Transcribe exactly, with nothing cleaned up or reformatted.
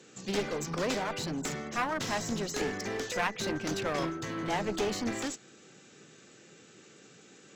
Vehicle's great options: power passenger seat, traction control, navigation system,